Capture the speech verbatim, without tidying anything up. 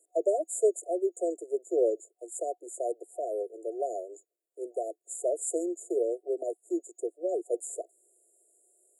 About six, I returned to the George and sat beside the fire in the lounge in that self-same chair where my fugitive wife had sat.